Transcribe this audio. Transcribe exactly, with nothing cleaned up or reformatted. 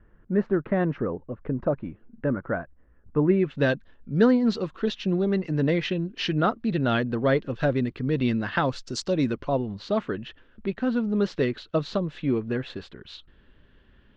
Mister Cantrill of Kentucky, Democrat, believes that millions of Christian women in the nation should not be denied the right of having a committee in the House to study the problem of suffrage because of the mistakes of some few of their sisters.